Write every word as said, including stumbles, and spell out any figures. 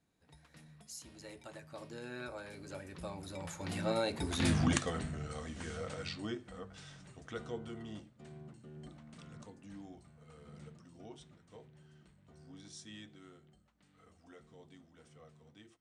Si vous n'avez pas d'accordeur, euh, vous n'arrivez pas à vous en fournir un et que vous voulez quand même euh, arriver à, à jouer, hein. Donc la corde de mi, la corde du haut, euh, la plus grosse, d'accord. Donc vous essayez de euh, vous l'accorder ou vous la faire accorder.